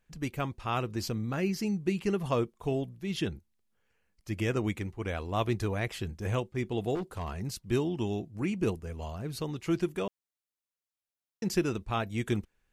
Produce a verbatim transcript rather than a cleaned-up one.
to become part of this amazing beacon of hope called Vision. Together we can put our love into action to help people of all kinds build or rebuild their lives on the truth of God. Consider the part you can